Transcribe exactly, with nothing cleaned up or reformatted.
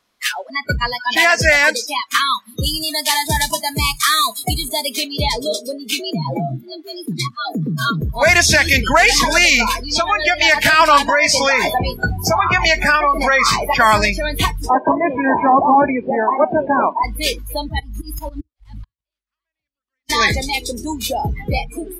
Yeah, dance. He ain't even gotta try to put the Mac on. He just gotta give me that look when he give me that look. Wait a second, Grace Lee. Someone give me a count on Grace Lee. Someone give me a count on Grace, Charlie. Our commissioner, Charles Hardy, is here. What's the count? I did. Somebody please tell him.